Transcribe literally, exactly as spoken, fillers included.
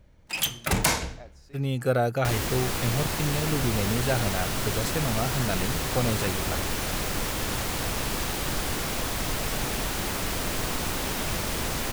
सोरनि गोरा गाहायखौ लेंहरफिननो लुबैनायनि जाहोना थोजासे नङा होननानै गनायजायोब्ला।